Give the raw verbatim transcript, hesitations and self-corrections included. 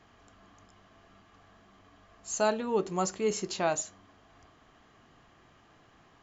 салют в москве сейчас